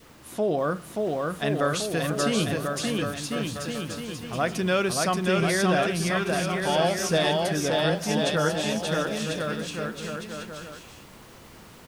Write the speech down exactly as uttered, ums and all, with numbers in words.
Four, four, and verse fifteen. I like to notice like something to notice here something that, here that Paul said to the Corinthian church. church, church, church, church, church.